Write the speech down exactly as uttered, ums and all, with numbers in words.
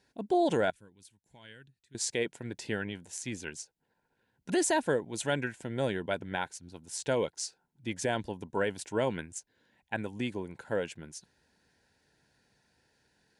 A bolder effort was required to escape from the tyranny of the Caesars. But this effort was rendered familiar by the maxims of the Stoics, the example of the bravest Romans, and the legal encouragements.